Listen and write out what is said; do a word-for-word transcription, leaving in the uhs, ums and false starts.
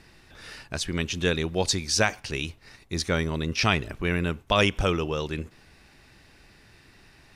As we mentioned earlier, what exactly is going on in China? We're in a bipolar world in